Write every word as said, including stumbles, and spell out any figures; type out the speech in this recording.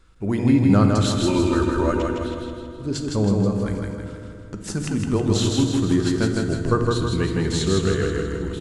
We need not disclose our project. This tell them nothing, but simply build a sloop for the ostensible purpose of making a survey of it.